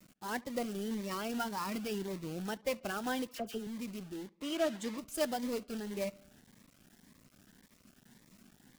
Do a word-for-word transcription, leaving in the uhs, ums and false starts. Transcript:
ಆಟದಲ್ಲಿ ನ್ಯಾಯವಾಗಿ ಆಡದೆ ಇರೋದು ಮತ್ತೆ ಪ್ರಾಮಾಣಿಕತೆ ಇಲ್ದಿದ್ದು ತೀರಾ ಜುಗುಪ್ಸೆ ಬಂದ್ ಹೋಯ್ತು ನಂಗೆ.